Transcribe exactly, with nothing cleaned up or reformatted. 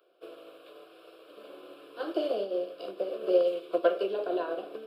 Antes de, de compartir la palabra,